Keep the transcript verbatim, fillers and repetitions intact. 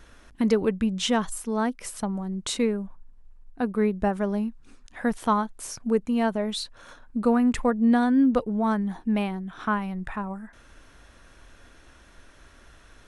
And it would be just like someone, too, agreed Beverly, her thoughts, with the others, going toward none but one man high in power.